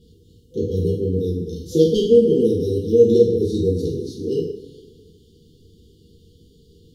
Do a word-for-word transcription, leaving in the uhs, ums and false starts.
kepada pemerintah. Siapapun pemerintahnya, kalau dia presiden saya resmi,